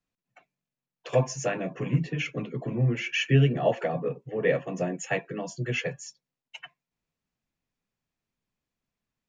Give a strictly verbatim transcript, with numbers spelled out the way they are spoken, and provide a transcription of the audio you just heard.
Trotz seiner politisch und ökonomisch schwierigen Aufgabe wurde er von seinen Zeitgenossen geschätzt.